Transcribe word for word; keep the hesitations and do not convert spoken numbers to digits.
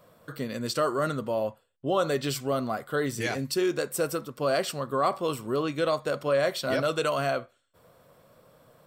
working and they start running the ball, one, they just run like crazy. Yeah. And two, that sets up the play action where Garoppolo's really good off that play action. Yep. I know they don't have